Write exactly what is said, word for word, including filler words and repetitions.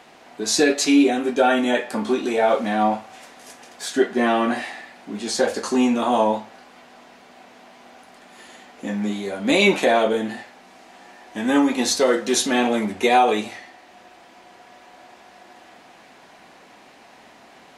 the settee and the dinette completely out now, stripped down. We just have to clean the hull. In the uh, main cabin, and then we can start dismantling the galley.